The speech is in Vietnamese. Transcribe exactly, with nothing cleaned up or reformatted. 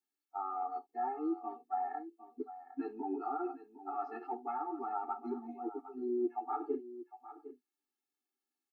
uh, cái phần bản đền bù đó uh, sẽ thông báo và bạn đi thông báo trên thông báo trên